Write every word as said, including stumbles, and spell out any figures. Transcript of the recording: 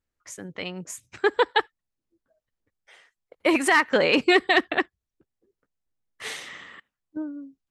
and things. Exactly.